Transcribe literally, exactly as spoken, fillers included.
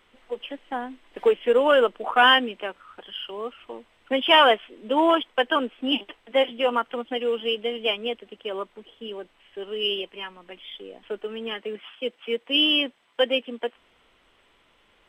Полчаса. Такой сырой, лопухами, так хорошо шел. Сначала дождь, потом снег дождем, а потом, смотрю, уже и дождя нет, и такие лопухи вот сырые, прямо большие. Вот у меня так, все цветы под этим под